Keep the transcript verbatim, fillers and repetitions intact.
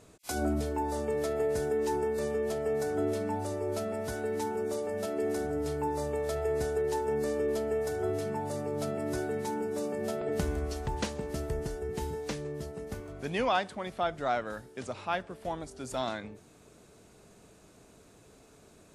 The new i twenty-five driver is a high-performance design